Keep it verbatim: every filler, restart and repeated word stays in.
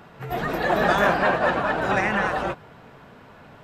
ดูแลนะ